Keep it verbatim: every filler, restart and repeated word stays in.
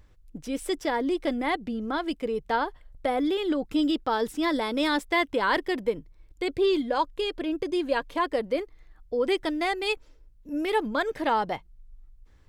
जिस चाल्ली कन्नै बीमा विक्रेता पैह्लें लोकें गी पालसियां लैने आस्तै त्यार करदे न ते फ्ही लौह्के प्रिंट दी व्याख्या करदे न, ओह्दे कन्नै में मेरा मन खराब ऐ।